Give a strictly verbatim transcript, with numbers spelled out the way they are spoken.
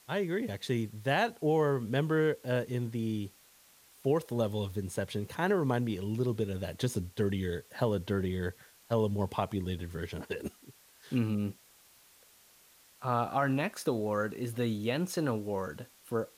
I agree, actually. That or remember uh, in the fourth level of Inception, kind of remind me a little bit of that. Just a dirtier, hella dirtier, hella more populated version of it. Mm-hmm. Uh, our next award is the Jensen Award for